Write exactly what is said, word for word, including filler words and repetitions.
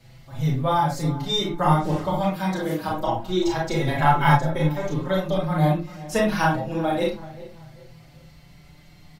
เห็นว่าสิ่งที่ปรากฏก็ค่อนข้างจะเป็นคำตอบที่ชัดเจนนะครับอาจจะเป็นแค่จุดเริ่มต้นเท่านั้นเส้นทางของคุณมานิด